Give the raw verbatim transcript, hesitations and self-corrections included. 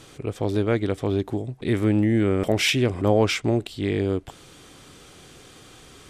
la force des vagues et la force des courants, est venue euh, franchir l'enrochement qui est... Euh,